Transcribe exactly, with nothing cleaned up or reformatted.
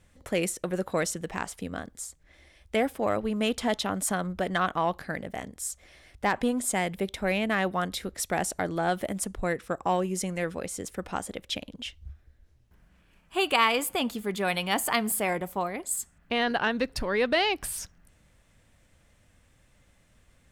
place over the course of the past few months. Therefore, we may touch on some but not all current events. That being said, Victoria and I want to express our love and support for all using their voices for positive change. Hey guys, thank you for joining us. I'm Sarah DeForest. And I'm Victoria Banks.